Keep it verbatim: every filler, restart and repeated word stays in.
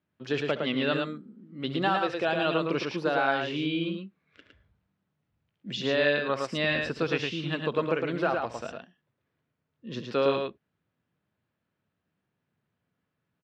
dobře, špatně. Mě tam jediná věc, která mě na tom trošku zaráží, že vlastně se to řeší hned po tom prvním zápase. Že to